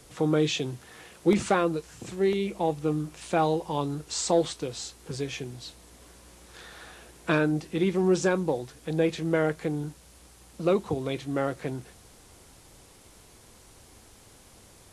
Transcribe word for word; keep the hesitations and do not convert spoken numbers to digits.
formation, we found that three of them fell on solstice positions. And it even resembled a Native American, local Native American